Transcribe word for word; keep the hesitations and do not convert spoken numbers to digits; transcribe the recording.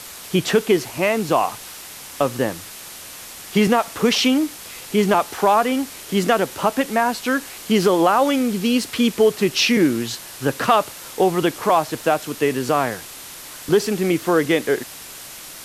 He took his hands off of them. He's not pushing. He's not prodding. He's not a puppet master. He's allowing these people to choose the cup over the cross if that's what they desire. Listen to me for again.